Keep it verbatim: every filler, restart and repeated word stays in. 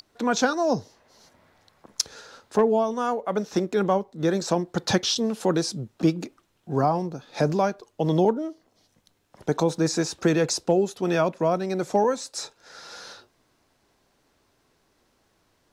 To my channel. For a while now I've been thinking about getting some protection for this big round headlight on the Norden, because this is pretty exposed when you're out riding in the forest.